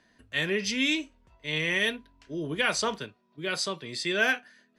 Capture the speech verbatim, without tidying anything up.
energy, and oh, we got something. We got something. You see that?